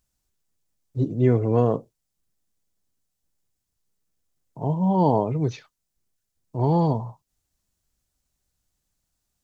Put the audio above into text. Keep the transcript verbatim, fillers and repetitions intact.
你你有什么？哦，这么强。哦